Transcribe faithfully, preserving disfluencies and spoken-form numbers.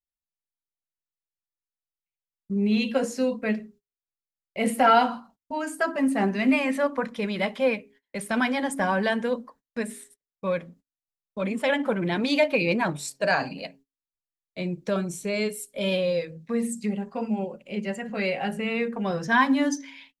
Nico, súper. Estaba justo pensando en eso porque mira que esta mañana estaba hablando pues por, por Instagram con una amiga que vive en Australia. Entonces, eh, pues yo era como, ella se fue hace como dos años